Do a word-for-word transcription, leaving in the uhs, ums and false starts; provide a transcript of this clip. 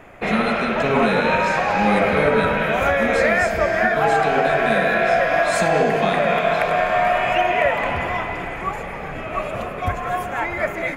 Jonathan Torres, Lloyd Urban versus Augusto Mendez, Soul Fighters.